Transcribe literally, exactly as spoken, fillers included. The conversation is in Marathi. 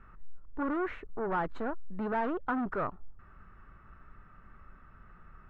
पुरुष उवाच दिवाळी अंक